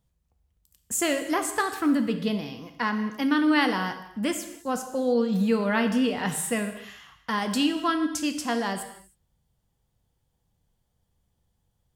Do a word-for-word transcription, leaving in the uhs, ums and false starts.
So let's start from the beginning. Um, Emanuela, this was all your idea. So uh, do you want to tell us